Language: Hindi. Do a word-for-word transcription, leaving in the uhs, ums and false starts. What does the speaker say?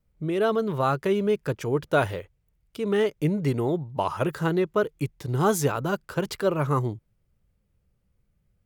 मेरा मन वाकई में कचोटता है कि मैं इन दिनों बाहर खाने पर इतना ज़्यादा खर्च कर रहा हूँ।